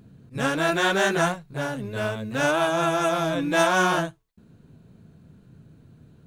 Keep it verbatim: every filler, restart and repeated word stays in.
Na na na na na na na na.